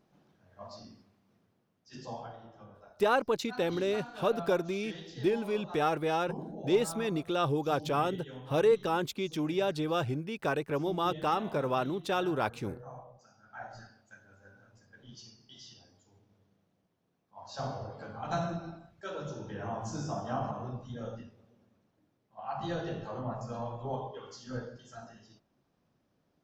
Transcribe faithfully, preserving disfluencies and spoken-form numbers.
ત્યાર પછી તેમણે હદ કર દી, દિલ વિલ પ્યાર વ્યાર, દેસ મેં નિકલા હોગા ચાંદ, હરે કાંચ કી ચૂડિયાં જેવા હિન્દી કાર્યક્રમોમાં કામ કરવાનું ચાલુ રાખ્યું.